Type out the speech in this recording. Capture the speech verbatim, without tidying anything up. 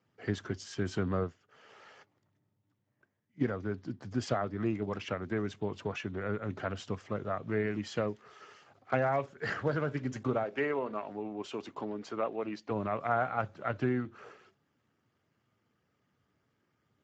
his criticism of, you know, the, the, the Saudi League and what it's trying to do with sports washing and, and kind of stuff like that, really. So I have, whether I think it's a good idea or not, we'll, we'll sort of come on to that, what he's done. I, I, I do